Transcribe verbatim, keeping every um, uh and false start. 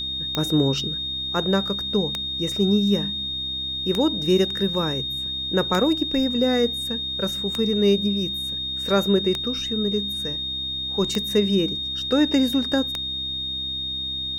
Возможно. Однако кто, если не я? И вот дверь открывается. На пороге появляется расфуфыренная девица с размытой тушью на лице. Хочется верить, что это результат